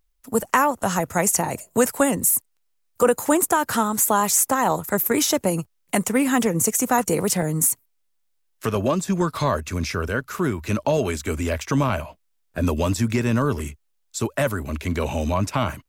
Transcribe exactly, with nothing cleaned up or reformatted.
without the high price tag with Quince. Go to quince.com slash style for free shipping and three sixty-five day returns. For the ones who work hard to ensure their crew can always go the extra mile, and the ones who get in early so everyone can go home on time,